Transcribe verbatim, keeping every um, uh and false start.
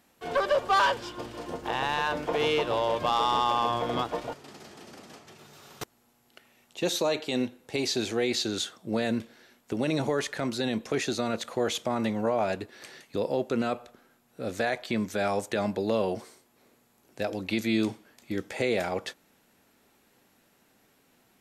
To the bunch! And Beetlebum. Just like in Pace's races, when the winning horse comes in and pushes on its corresponding rod, you'll open up a vacuum valve down below that will give you your payout.